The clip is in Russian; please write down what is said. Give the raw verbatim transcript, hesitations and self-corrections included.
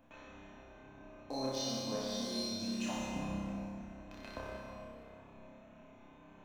Очень плохие девчонки.